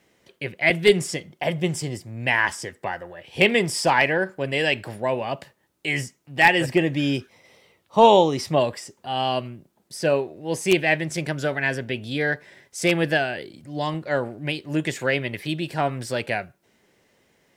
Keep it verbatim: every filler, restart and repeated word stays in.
If Edvinsson, Edvinsson is massive, by the way. Him and Seider, when they like grow up, is that is going to be, holy smokes. Um, so we'll see if Edvinsson comes over and has a big year. Same with uh, Long or Lucas Raymond. If he becomes like a